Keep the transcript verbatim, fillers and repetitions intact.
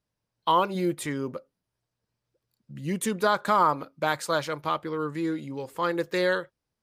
on YouTube, youtube.com backslash unpopular review. You will find it there.